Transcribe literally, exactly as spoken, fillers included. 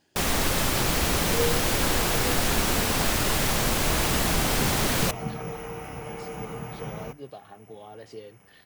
日本、韩国啊那些